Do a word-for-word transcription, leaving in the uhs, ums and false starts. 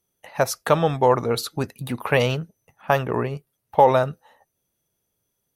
has common borders with Ukraine, Hungary, Poland,